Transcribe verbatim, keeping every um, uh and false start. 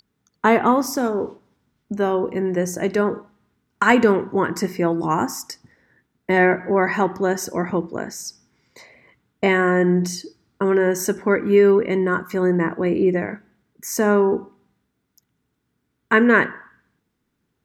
I also, though, in this, I don't, I don't want to feel lost or, or helpless or hopeless. And I want to support you in not feeling that way either. So I'm not